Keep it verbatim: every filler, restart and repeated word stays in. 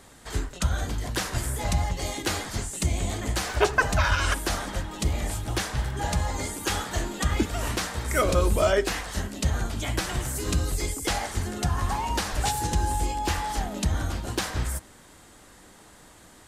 Come on, Mike.